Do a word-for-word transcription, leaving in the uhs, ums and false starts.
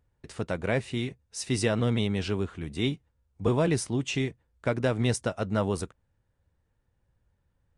Фотографии с физиономиями живых людей. Бывали случаи, когда вместо одного зак